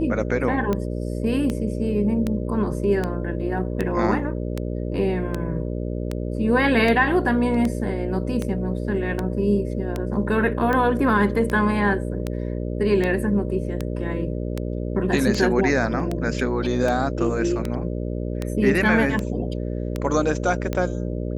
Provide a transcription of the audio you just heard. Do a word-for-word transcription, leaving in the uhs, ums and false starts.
para Perú. Claro, sí, sí, sí, es bien conocido en realidad, pero Ah, bueno, em, si voy a leer algo también es eh, noticias, me gusta leer noticias, aunque ahora, ahora últimamente están medias thriller esas noticias que hay por la sí, la situación. inseguridad, ¿no? La seguridad, todo eso, ¿no? Sí, Y están dime, medias. ¿por dónde estás? ¿Qué tal?